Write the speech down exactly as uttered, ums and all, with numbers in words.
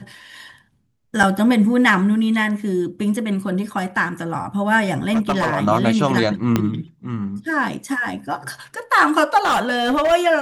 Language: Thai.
เราต้องเป็นผู้นำนู่นนี่นั่นคือปิ๊งจะเป็นคนที่คอยตามตลอดเพราะว่าอย่างเล่นกีฬาตลอดเนาะในอย่างเงี้ยเล่นกีฬาช่วงเรียนอืมอืมใช่ใช่ก็ก็ตามเขาตลอดเลยเพราะว่า